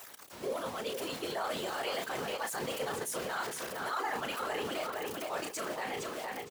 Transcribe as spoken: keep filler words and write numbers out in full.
மூணு மணிக்கு எல்லாரும் யாரையில கண்டிப்பா சந்திக்கணும்னு சொன்னா நாலரை மணிக்கு வரிங்களே வரிங்களே படிச்சவங்க தானே